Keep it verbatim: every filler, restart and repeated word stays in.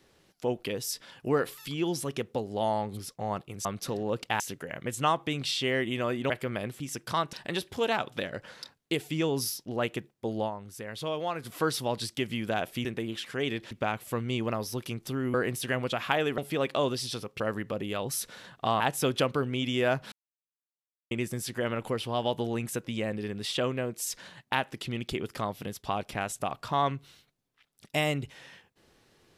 focus where it feels like it belongs on Instagram to look at Instagram. It's not being shared, you know, you don't recommend a piece of content and just put out there. It feels like it belongs there. So I wanted to, first of all, just give you that feedback they created back from me when I was looking through her Instagram, which I highly don't feel like, oh, this is just a for everybody else. Uh, at So Jumper Media, his Instagram, and of course we'll have all the links at the end and in the show notes at the communicate with confidence podcast dot com. And